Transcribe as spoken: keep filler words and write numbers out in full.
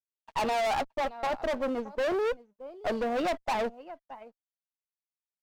انا اكتر فتره بالنسبه لي اللي هي بتاعت